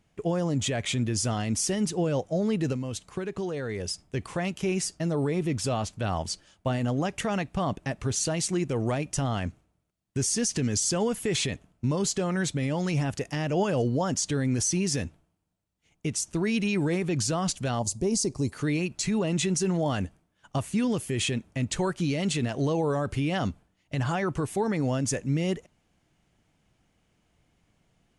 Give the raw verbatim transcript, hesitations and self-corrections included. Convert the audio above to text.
Oil injection design sends oil only to the most critical areas, the crankcase and the rave exhaust valves, by an electronic pump at precisely the right time. The system is so efficient, most owners may only have to add oil once during the season. Its three D rave exhaust valves basically create two engines in one, a fuel-efficient and torquey engine at lower R P M, and higher-performing ones at mid